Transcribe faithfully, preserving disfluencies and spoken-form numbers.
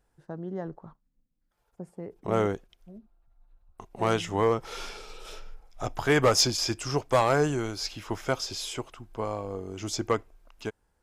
familial, quoi. Ça, c'est Ouais, une ouais. option. Ouais, je Euh, vois. Après, bah, c'est c'est toujours pareil. euh, ce qu'il faut faire, c'est surtout pas. euh, je sais pas